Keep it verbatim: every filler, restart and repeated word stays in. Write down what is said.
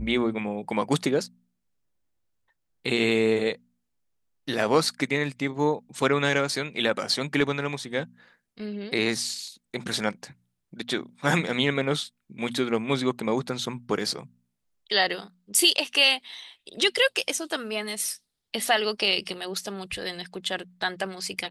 vivo y como, como acústicas, eh, la voz que tiene el tipo fuera de una grabación y la pasión que le pone a la música Ujú. es impresionante. De hecho, a mí, a mí al menos, muchos de los músicos que me gustan son por eso. Claro, sí, es que yo creo que eso también es, es algo que, que me gusta mucho de no escuchar tanta música